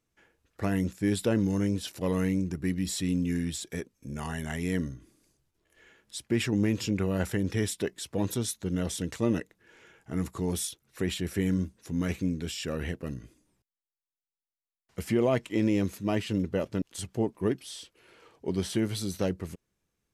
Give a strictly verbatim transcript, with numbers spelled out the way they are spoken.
playing Thursday mornings following the B B C News at nine a m. Special mention to our fantastic sponsors, the Nelson Clinic, and of course Fresh F M for making this show happen. If you like any information about the support groups or the services they provide,